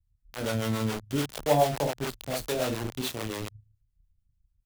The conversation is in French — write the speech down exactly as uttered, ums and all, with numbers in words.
Euh, deux, trois encore petits transferts à évoquer sur les,